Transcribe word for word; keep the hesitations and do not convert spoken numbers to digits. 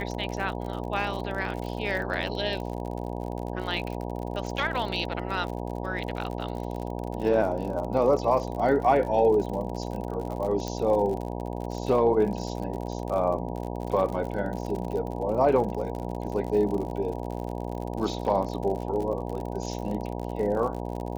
snakes out in the wild around here where I live. And like, they'll startle me, but I'm not worried about them. Yeah, yeah. No, that's awesome. I, I always wanted a snake growing up. I was so, so into snakes. Um, but my parents didn't give me one. And I don't blame them, because like they would have been responsible for a lot of like the snake care.